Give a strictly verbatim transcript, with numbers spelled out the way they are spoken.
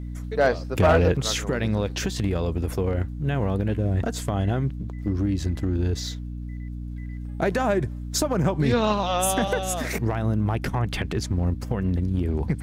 Good Guys, the Got it. Spreading electricity all over the floor. Now we're all gonna die. That's fine. I'm reason through this. I died! Someone help me! Yeah. Rylan, my content is more important than you.